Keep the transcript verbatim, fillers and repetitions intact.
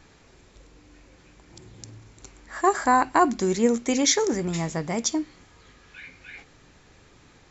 хаха обдурил ты решил за меня задачи